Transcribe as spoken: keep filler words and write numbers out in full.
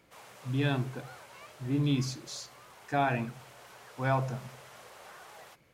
Bianca, Vinícius, Karen, Welton